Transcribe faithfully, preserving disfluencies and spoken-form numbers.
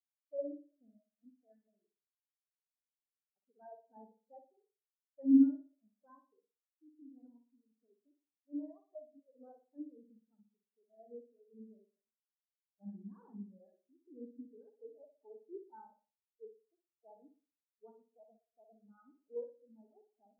faith, care, and prayerfully. I provide private sessions, seminars, and classes teaching animal communication, and I also do a lot of fundraising functions for various organizations. When I'm not on the air, you can reach me directly at four two five, eight six seven, one seven seven nine or through my website